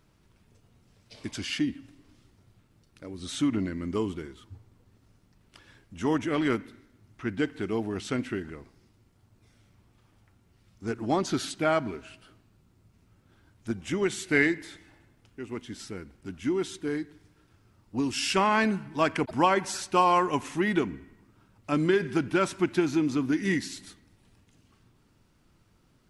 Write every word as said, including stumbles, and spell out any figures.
It's a she. That was a pseudonym in those days. George Eliot predicted over a century ago that once established, the Jewish state, here's what she said, the Jewish state will shine like a bright star of freedom amid the despotisms of the East.